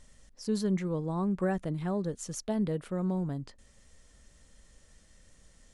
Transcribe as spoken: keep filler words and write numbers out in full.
Susan drew a long breath and held it suspended for a moment.